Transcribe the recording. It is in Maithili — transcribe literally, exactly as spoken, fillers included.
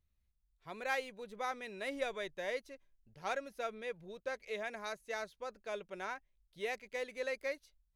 हमरा ई बुझबामे नहि अबैत अछि धर्मसभमे भूतक एहन हास्यास्पद कल्पना किएक कयल गेलैक अछि।